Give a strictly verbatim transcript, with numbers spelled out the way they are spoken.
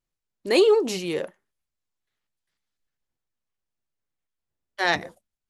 Nem um dia. É.